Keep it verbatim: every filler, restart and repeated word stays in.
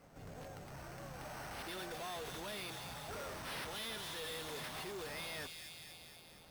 Stealing the ball is Dwayne. Slams it in with two hands.